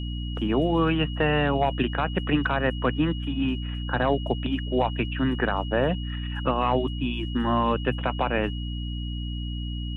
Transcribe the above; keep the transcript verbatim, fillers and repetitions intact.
știu, este o aplicație prin care părinții care au copii cu afecțiuni grave, autism, tetraparez,